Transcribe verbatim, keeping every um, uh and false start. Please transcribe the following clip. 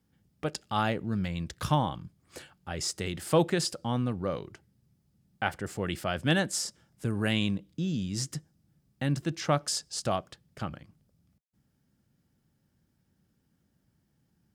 But I remained calm. I stayed focused on the road. After forty-five minutes, the rain eased and the trucks stopped coming.